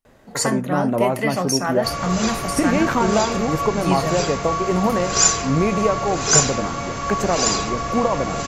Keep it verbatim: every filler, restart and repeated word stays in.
central té tres alçades amb una façana खानदान जिसको मैं माफिया कहता हूँ कि इन्होंने मीडिया को गंद बना दिया, कचरा बना दिया, कूड़ा बना दिया।